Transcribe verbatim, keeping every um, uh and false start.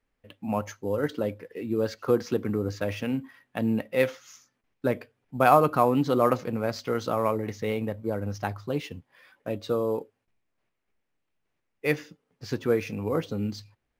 much worse. Like U S could slip into a recession. And if, like, by all accounts, a lot of investors are already saying that we are in a stagflation, right? So if the situation worsens,